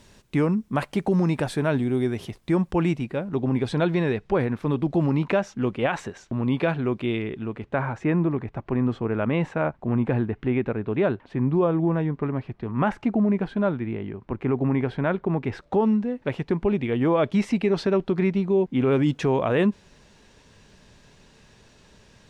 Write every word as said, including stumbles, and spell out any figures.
más que comunicacional, yo creo que de gestión política. Lo comunicacional viene después. En el fondo tú comunicas lo que haces, comunicas lo que, lo que estás haciendo, lo que estás poniendo sobre la mesa, comunicas el despliegue territorial. Sin duda alguna hay un problema de gestión, más que comunicacional diría yo, porque lo comunicacional como que esconde la gestión política. Yo aquí sí quiero ser autocrítico y lo he dicho adentro.